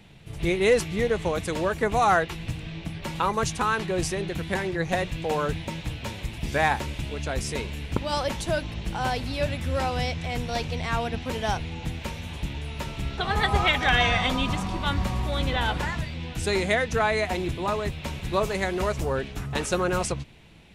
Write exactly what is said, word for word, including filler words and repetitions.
It is beautiful. It's a work of art. How much time goes into preparing your head for that, which I see? Well, it took a year to grow it and like an hour to put it up. Someone has a hairdryer and you just keep on pulling it up. So you hair dry it and you blow it, blow the hair northward, and someone else